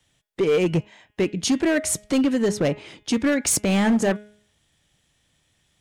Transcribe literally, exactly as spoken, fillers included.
big, big. Jupiter, think of it this way. Jupiter expands every